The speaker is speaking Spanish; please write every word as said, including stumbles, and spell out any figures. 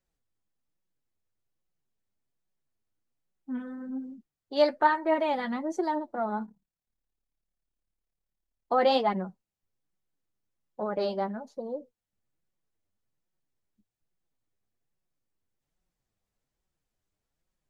Mm, Y el pan de orégano, eso sí lo hemos probado. Orégano, orégano, sí.